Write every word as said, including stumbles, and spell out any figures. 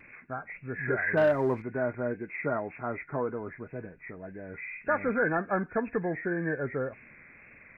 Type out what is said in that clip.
That's the shell. The shell of the Death Egg itself has corridors within it, so I guess... That's yeah. the thing, I'm, I'm comfortable seeing it as a